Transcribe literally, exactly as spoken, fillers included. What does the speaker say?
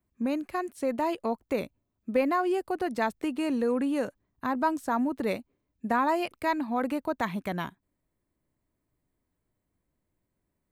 ᱢᱮᱱᱠᱷᱟᱱ ᱥᱮᱫᱟᱭ ᱚᱠᱛᱮ ᱵᱮᱱᱟᱣᱤᱭᱟᱹ ᱠᱚᱫᱚ ᱡᱟᱹᱥᱛᱤ ᱜᱮ ᱞᱟᱹᱣᱲᱤᱭᱟᱹ ᱟᱨᱵᱟᱝ ᱥᱟᱹᱢᱩᱫᱽ ᱨᱮ ᱫᱟᱬᱟᱭᱮᱫ ᱠᱟᱱ ᱦᱚᱲ ᱜᱮᱠᱚ ᱛᱟᱦᱮᱸ ᱠᱟᱱᱟ ᱾